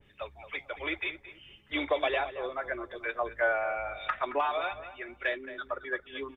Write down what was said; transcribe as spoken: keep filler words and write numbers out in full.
del conflicte polític, i un cop allà s'adona que no tot és el que semblava i emprèn a partir d'aquí un